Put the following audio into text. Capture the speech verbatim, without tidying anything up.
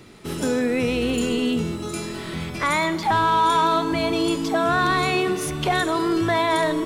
Free. And how many times can a man